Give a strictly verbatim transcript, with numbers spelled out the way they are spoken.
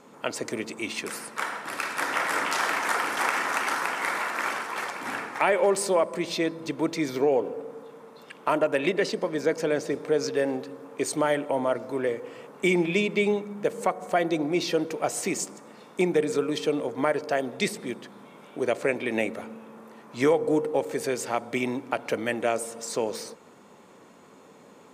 and security issues. I also appreciate Djibouti's role under the leadership of His Excellency President Ismail Omar Guelleh in leading the fact-finding mission to assist in the resolution of maritime dispute with a friendly neighbor. Your good offices have been a tremendous source